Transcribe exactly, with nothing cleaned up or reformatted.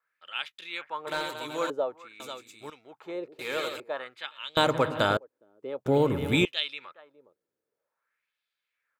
राष्ट्रीय पंगडात निवड जावची म्हूण मुखेल खेळ अधिकाऱ्यांच्या आंगार पडटात तें पळोवन वीट आयली म्हाका.